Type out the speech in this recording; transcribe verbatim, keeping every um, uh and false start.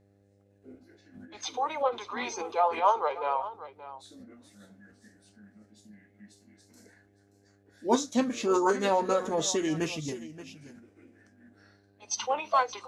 It's forty-one degrees in Dalian right now. What's the temperature right now in Mexico City, Michigan? It's twenty-five degrees.